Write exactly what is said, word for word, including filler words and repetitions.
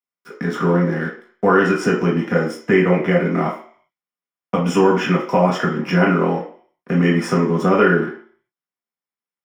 is growing there? Or is it simply because they don't get enough absorption of colostrum in general, and maybe some of those other